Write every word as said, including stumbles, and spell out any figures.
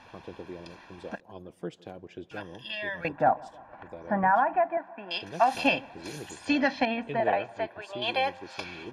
content of the element comes up on the first tab, which is general. Here we go. So now I get this B. Okay. See the phase that I said we needed?